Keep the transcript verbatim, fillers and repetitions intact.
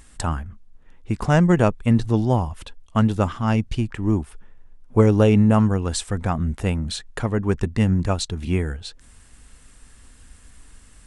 time, he clambered up into the loft under the high-peaked roof, where lay numberless forgotten things covered with the dim dust of years.